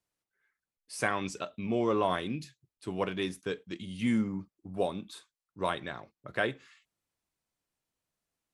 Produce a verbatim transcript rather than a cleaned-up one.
sounds more aligned to what it is that, that you want right now, okay?